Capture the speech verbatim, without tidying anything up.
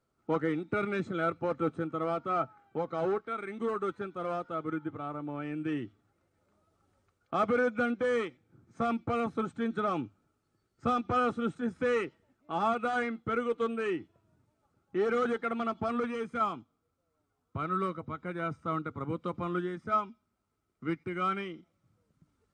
ఒక international airport వచ్చిన తర్వాత, ఒక ఔటర్ రింగ్ రోడ్ వచ్చిన తర్వాత అభివృద్ధి ప్రారంభమైంది. అభివృద్ధి అంటే సంపద సృష్టించడం. సంపద సృష్టిస్తే ఆదాయం పెరుగుతుంది. ఈరోజు ఇక్కడ మనం పనులు చేశాం. పనులు ఒక పక్క చేస్తా ఉంటే ప్రభుత్వ పనులు చేశాం. విట్ కానీ